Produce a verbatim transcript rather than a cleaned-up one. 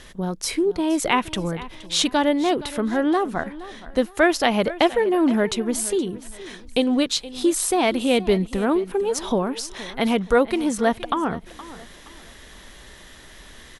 Well, two days afterward, she got a note from her lover, the first I had ever known her to receive, in which he said he had been thrown from his horse and had broken his left arm.